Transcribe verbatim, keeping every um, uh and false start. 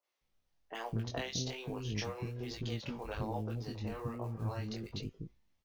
Albert Einstein was German physicist who developed the theory of relativity.